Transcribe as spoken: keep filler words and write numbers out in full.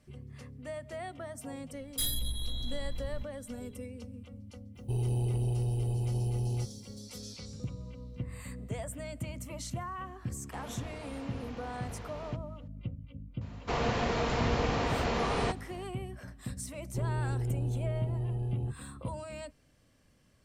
Де тебе знайти, де тебе знайти, де знайти твій шлях, скажи мій батько, у яких світах ти є, у яких